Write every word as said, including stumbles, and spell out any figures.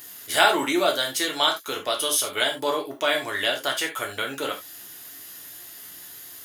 ह्या रूढिवादांचेर मात करपाचो सगळ्यांत बरो उपाय म्हणल्यार ताचें खंडण करप.